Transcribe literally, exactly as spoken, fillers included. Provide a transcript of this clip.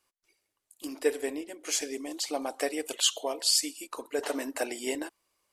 Intervenir en procediments la matèria dels quals sigui completament aliena